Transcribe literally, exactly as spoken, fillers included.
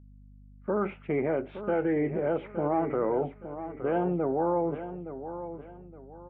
First he had studied Esperanto, then the world's